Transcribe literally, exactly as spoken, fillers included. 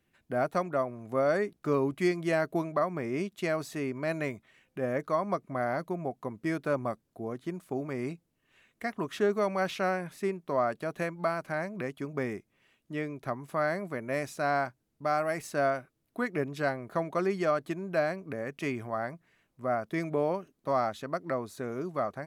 đã thông đồng với cựu chuyên gia quân báo Mỹ Chelsea Manning để có mật mã của một computer mật của chính phủ Mỹ. Các luật sư của ông Assange xin tòa cho thêm ba tháng để chuẩn bị, nhưng thẩm phán Vanessa Baraitser quyết định rằng không có lý do chính đáng để trì hoãn và tuyên bố tòa sẽ bắt đầu xử vào tháng